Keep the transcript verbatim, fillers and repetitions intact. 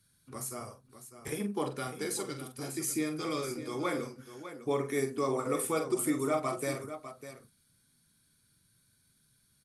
pasado. Es importante eso que tú estás diciendo, lo de tu abuelo, porque tu abuelo fue tu figura paterna.